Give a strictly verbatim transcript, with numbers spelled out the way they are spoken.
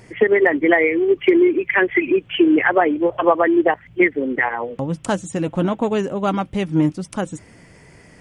sebelandela ukuthi i-council ithini abayibo ababanika lezo ndawo. Ukusichasisele khonokho okwama pavements usichasise